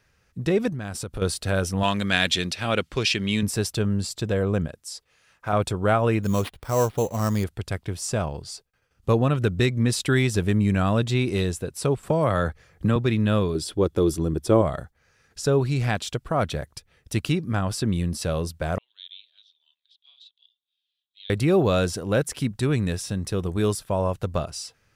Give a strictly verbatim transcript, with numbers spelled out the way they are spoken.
David Massapust has long imagined how to push immune systems to their limits, how to rally the most powerful army of protective cells. But one of the big mysteries of immunology is that so far, nobody knows what those limits are. So he hatched a project to keep mouse immune cells battle-ready as long as possible. The idea was, let's keep doing this until the wheels fall off the bus.